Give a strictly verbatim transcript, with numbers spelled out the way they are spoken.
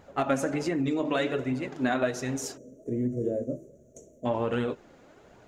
आप ऐसा कीजिए, न्यू अप्लाई कर दीजिए, नया लाइसेंस क्रिएट हो जाएगा और